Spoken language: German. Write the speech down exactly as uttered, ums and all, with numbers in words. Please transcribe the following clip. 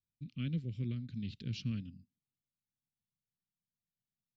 eine Woche lang nicht erscheinen.